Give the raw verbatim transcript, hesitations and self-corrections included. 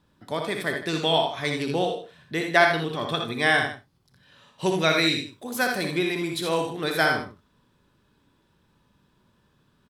có thể phải từ bỏ hành nhượng bộ để đạt được một thỏa thuận với Nga. Hungary, quốc gia thành viên Liên minh châu Âu cũng nói rằng